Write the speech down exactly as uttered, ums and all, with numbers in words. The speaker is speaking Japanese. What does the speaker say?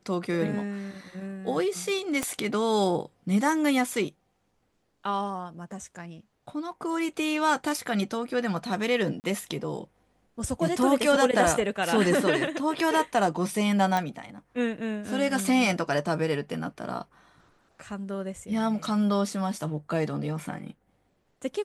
東京よりも。美味しいんですけど、値段が安い。ああー、まあ確かに。このクオリティは確かに東京でも食べれるんですけど、もうそこで取れてそこで出してるから。そうです、そうです。東京だったらごせんえんだな、みたいな。うんうんうんそれが1000うん。円とかで食べれるってなったら、感動ですいよや、もうね。感動しました、北海道の良さに。じゃあ結